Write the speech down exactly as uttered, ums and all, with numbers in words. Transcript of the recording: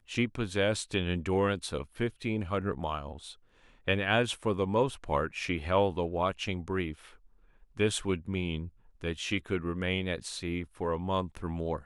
She possessed an endurance of fifteen hundred miles, and as for the most part she held a watching brief, this would mean that she could remain at sea for a month or more.